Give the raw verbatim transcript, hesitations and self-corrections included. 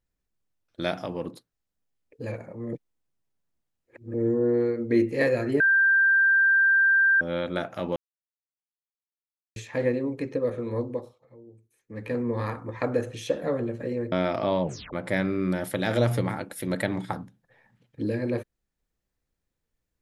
لا برضه. لا. آه، بيتقعد عليها. آه، لا برضه. مش حاجة دي ممكن تبقى في المطبخ أو في مكان مع- محدد في الشقة ولا في أي مكان؟ اه آه، في مكان في الأغلب في, مع... في مكان محدد. في الأغلب.